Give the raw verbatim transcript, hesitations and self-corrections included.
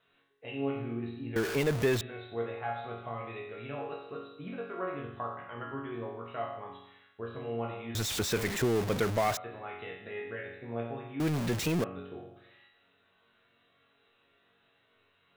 anyone who is either in a business where they have some autonomy, they go, you know, let's let's even if they're running a department. I remember doing a workshop once where someone wanted to use a specific tool, but their boss didn't like it. They ran it to him like, well, you and the team run the tool.